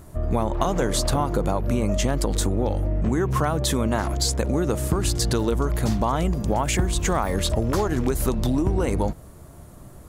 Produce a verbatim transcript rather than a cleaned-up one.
While others talk about being gentle to wool, we're proud to announce that we're the first to deliver combined washers, dryers awarded with the Blue Label